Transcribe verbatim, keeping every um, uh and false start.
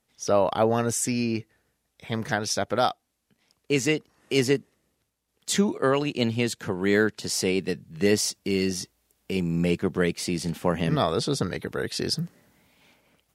So I want to see him kind of step it up. Is it is it too early in his career to say that this is a make-or-break season for him? No, this was a make-or-break season.